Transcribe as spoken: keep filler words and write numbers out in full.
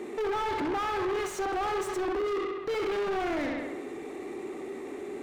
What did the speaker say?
Like mine is supposed to be bigger!